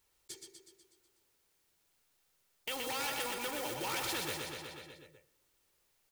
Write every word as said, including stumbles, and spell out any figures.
And why, number one, why should they?